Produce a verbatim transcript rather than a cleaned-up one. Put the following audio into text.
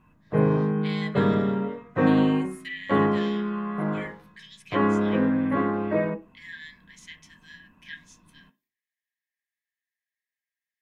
And um, he said, um, our couples counseling, and I said to the counsel, the